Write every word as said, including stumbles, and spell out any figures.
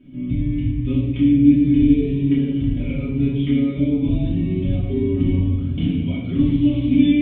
Тоски, разочарования, урок. Вокруг сплошные